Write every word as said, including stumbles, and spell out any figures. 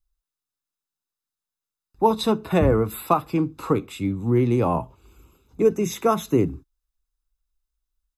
What a pair of fucking pricks you really are. You're disgusting.